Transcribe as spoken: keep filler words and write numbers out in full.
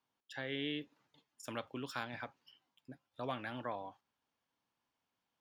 ใช้สำหรับคุณลูกค้าไงครับระหว่างนั่งรอ